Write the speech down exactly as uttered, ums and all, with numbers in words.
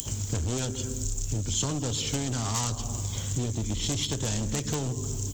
Er hört in besonders schöner Art, wie er die Geschichte der Entdeckung